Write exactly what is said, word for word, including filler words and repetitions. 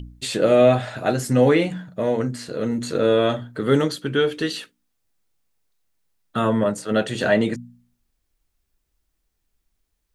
Ich, äh, alles neu äh, und, und äh, gewöhnungsbedürftig. Ähm, also natürlich einiges